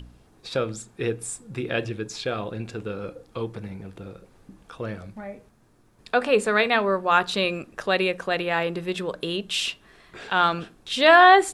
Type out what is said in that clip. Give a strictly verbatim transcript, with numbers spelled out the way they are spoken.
shoves its the edge of its shell into the opening of the clam. Right. Okay, so right now we're watching Colletia colletii individual H um, just